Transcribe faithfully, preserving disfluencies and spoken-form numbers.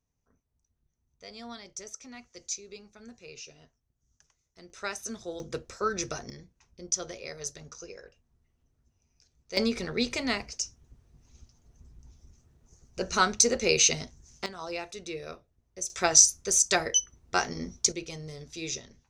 Then you'll want to disconnect the tubing from the patient and press and hold the purge button until the air has been cleared. Then you can reconnect the pump to the patient, and all you have to do is press the start button to begin the infusion.